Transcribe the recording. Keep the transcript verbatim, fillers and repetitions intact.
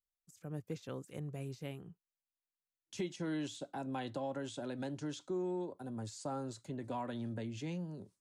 from officials in Beijing. Teachers at my daughter's elementary school and my son's kindergarten in Beijing